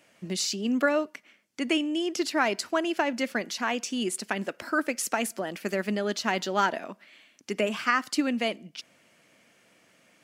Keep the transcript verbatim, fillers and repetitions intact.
machine broke? Did they need to try twenty-five different chai teas to find the perfect spice blend for their vanilla chai gelato? Did they have to invent